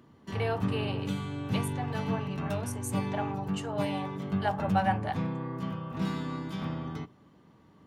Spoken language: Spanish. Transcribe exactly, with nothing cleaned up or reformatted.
Creo que este nuevo libro se centra mucho en la propaganda.